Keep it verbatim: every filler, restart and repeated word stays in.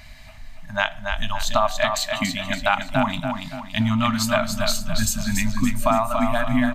And that, and that it'll stop executing at that point. And you'll notice that this, this is an include file that we had here.